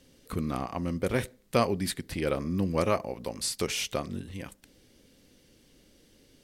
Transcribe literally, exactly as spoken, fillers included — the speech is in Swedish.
kunna ja, men berätta och diskutera några av de största nyheterna.